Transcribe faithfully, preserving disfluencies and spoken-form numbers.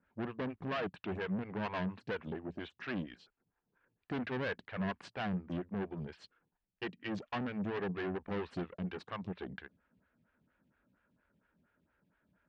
would have been polite to him and gone on steadily with his trees. Tintoret cannot stand the ignobleness. It is unendurably repulsive and discomforting to him.